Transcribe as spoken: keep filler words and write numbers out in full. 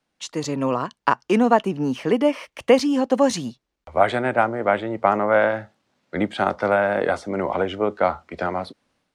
čtyři tečka nula a inovativních lidech, kteří ho tvoří. Vážené dámy, vážení pánové, milí přátelé, já se jmenuji Aleš Vilka, vítám vás